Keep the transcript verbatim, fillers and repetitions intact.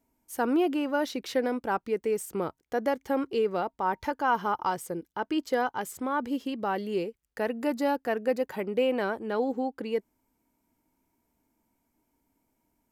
सम्यगेव शिक्षणं प्राप्यते स्म तदर्थम् एव पाठकाः आसन् अपि च अस्माभिः बाल्ये कर्गज कर्गजखण्डेन नौः क्रियते